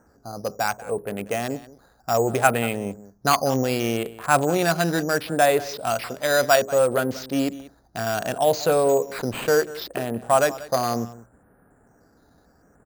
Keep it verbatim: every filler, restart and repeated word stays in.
uh, but back open again. Uh, we'll be having not only Javelina one hundred merchandise, uh, some Aravaipa, Run Steep, uh, and also some shirts and product from